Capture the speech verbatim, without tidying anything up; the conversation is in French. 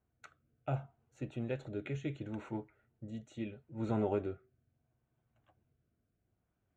Ah! c'est une lettre de cachet qu'il vous faut, dit-il, vous en aurez deux.